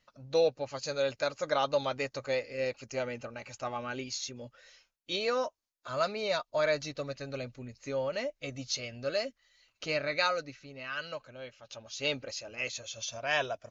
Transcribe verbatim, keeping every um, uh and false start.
dopo facendo il terzo grado mi ha detto che eh, effettivamente non è che stava malissimo. Io alla mia ho reagito mettendola in punizione e dicendole che il regalo di fine anno che noi facciamo sempre, sia lei sia sua sorella, per